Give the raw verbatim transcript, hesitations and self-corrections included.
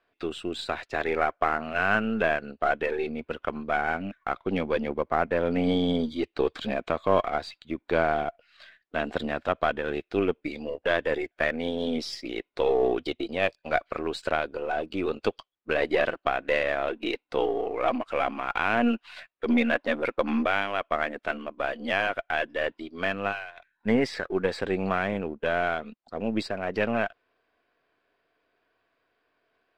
Tuh susah cari lapangan dan padel ini berkembang, aku nyoba-nyoba padel nih gitu. Ternyata kok asik juga. Dan ternyata padel itu lebih mudah dari tenis gitu. Jadinya nggak perlu struggle lagi untuk belajar padel gitu. Lama-kelamaan peminatnya berkembang, lapangannya tambah banyak, ada demand lah. Nis, udah sering main, udah. Kamu bisa ngajar nggak?